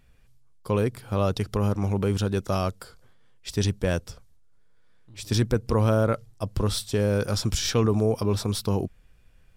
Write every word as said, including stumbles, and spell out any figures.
Kolik? Hele, těch proher mohlo být v řadě tak čtyři pět. čtyři pět proher a prostě já jsem přišel domů a byl jsem z toho